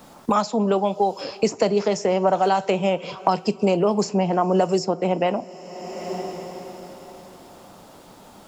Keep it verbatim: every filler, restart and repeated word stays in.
معصوم لوگوں کو اس طریقے سے ورغلاتے ہیں اور کتنے لوگ اس میں ہے نا ملوث ہوتے ہیں بہنوں.